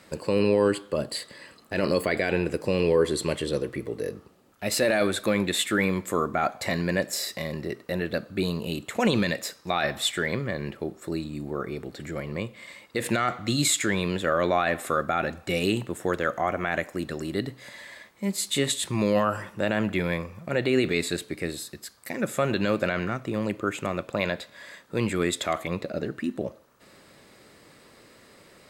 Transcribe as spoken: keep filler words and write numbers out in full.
the Clone Wars, but I don't know if I got into the Clone Wars as much as other people did. I said I was going to stream for about ten minutes, and it ended up being a twenty minute live stream, and hopefully you were able to join me. If not, these streams are alive for about a day before they're automatically deleted. It's just more that I'm doing on a daily basis because it's kind of fun to know that I'm not the only person on the planet who enjoys talking to other people.